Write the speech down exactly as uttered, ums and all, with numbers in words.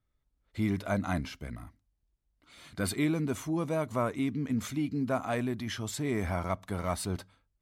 hielt ein Einspänner. Das elende Fuhrwerk war eben in fliegender Eile die Chaussee herabgerasselt,